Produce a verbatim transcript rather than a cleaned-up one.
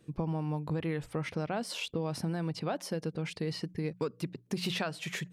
по-моему, говорили в прошлый раз, что основная мотивация — это то, что если ты вот типа ты сейчас чуть-чуть